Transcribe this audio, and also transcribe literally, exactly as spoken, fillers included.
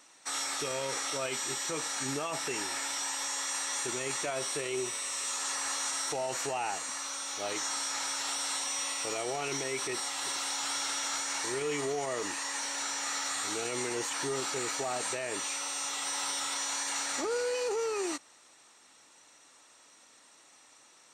So, like, it took nothing to make that thing fall flat. Like, but I want to make it really warm. And then I'm going to screw it to the flat bench. Woo!